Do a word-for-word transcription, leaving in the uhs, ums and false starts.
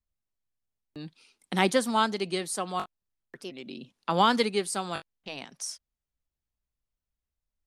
And I just wanted to give someone an opportunity. I wanted to give someone a chance.